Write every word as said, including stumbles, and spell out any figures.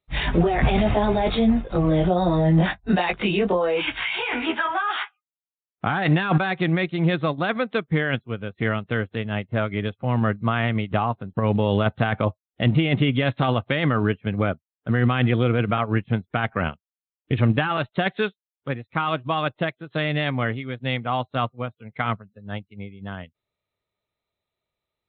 where N F L legends live on. Back to you, boys. It's him. He's alive. All right, now back in making his eleventh appearance with us here on Thursday Night Tailgate is former Miami Dolphins Pro Bowl left tackle and T N T guest Hall of Famer Richmond Webb. Let me remind you a little bit about Richmond's background. He's from Dallas, Texas, played his college ball at Texas A and M, where he was named All-Southwestern Conference in nineteen eighty-nine.